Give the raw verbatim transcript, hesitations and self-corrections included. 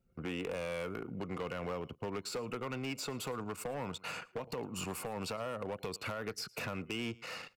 be uh, wouldn't go down well with the public. So they're going to need some sort of reforms. What those reforms are, or what those targets can be,